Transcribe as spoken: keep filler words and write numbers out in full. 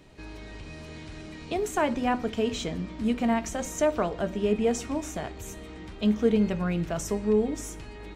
Inside the application, you can access several of the A B S rule sets, including the Marine Vessel Rules,